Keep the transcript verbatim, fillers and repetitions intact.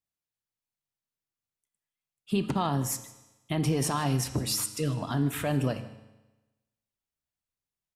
He paused, and his eyes were still unfriendly.